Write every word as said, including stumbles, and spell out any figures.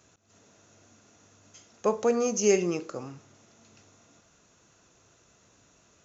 по понедельникам